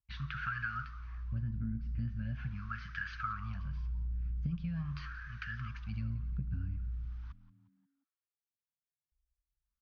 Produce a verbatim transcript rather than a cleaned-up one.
to find out whether it works as well for you as it does for many others. Thank you, and until the next video, goodbye.